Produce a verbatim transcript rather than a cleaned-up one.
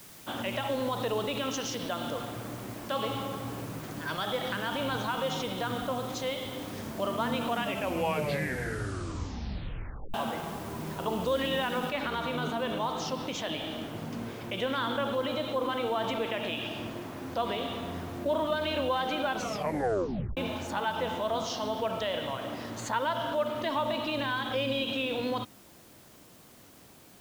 এটা উম্মতের অধিকাংশের সিদ্ধান্ত। তবে আমাদের হানাফি মাযহাবের সিদ্ধান্ত হচ্ছে কোরবানি করা এটা ওয়াজিব হবে, এবং দলিলের আলোকে হানাফি মাযহাবের মত শক্তিশালী। এজন্য আমরা বলি যে কোরবানি ওয়াজিব, এটা ঠিক। তবে কোরবানির ওয়াজিব আর সালাতের ফরজ সমপর্যায়ের নয়। সালাত পড়তে হবে কিনা এই নিয়ে কি উম্মত